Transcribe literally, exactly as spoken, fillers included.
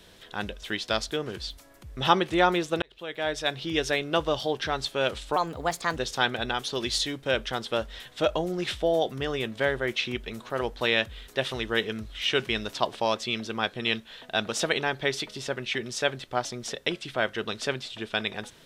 and three star skill moves. Mohamed Diame is the next player, guys, and he is another Hull transfer from West Ham. This time an absolutely superb transfer for only four million. Very, very cheap, incredible player. Definitely rate him. Should be in the top four teams in my opinion. Um, but seventy-nine pace, sixty-seven shooting, seventy passing, eighty-five dribbling, seventy-two defending, and